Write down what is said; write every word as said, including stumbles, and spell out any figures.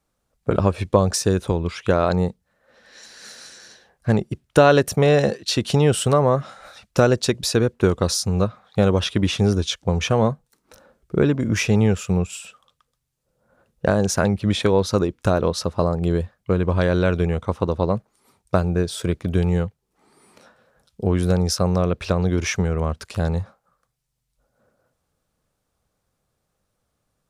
Böyle hafif bir anksiyete olur. Yani hani iptal etmeye çekiniyorsun ama iptal edecek bir sebep de yok aslında. Yani başka bir işiniz de çıkmamış ama böyle bir üşeniyorsunuz. Yani sanki bir şey olsa da iptal olsa falan gibi. Böyle bir hayaller dönüyor kafada falan. Bende sürekli dönüyor. O yüzden insanlarla planlı görüşmüyorum artık yani.